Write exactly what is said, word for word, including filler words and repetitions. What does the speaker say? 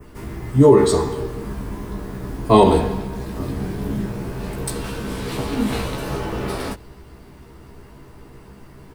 your example. Amen.